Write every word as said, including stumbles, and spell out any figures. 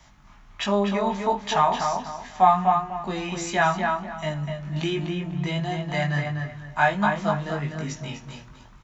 周游复朝，方Kui Xiang, and Lim Denon Denon. I'm not familiar with this name.